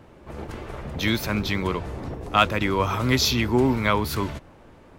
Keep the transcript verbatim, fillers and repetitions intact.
じゅうさんじごろ、辺りを激しい豪雨が襲う。